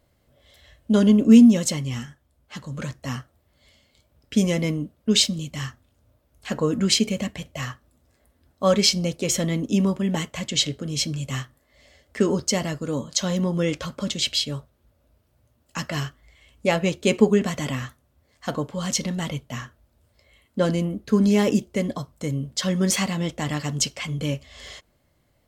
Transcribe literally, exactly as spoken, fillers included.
너는 웬 여자냐? 하고 물었다. 비녀는 루시입니다. 하고 루시 대답했다. 어르신네께서는 이 몹을 맡아주실 분이십니다. 그 옷자락으로 저의 몸을 덮어주십시오. 아가, 야훼께 복을 받아라. 하고 보아즈는 말했다. 너는 돈이야 있든 없든 젊은 사람을 따라 감직한데